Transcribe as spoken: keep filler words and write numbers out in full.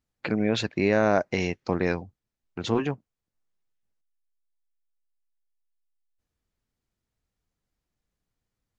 que el mío sería eh, Toledo. ¿El suyo?